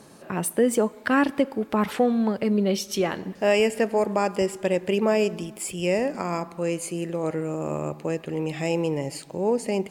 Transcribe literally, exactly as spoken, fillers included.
Astăzi, o carte cu parfum eminescian. Este vorba despre prima ediție a poeziilor poetului Mihai Eminescu. Se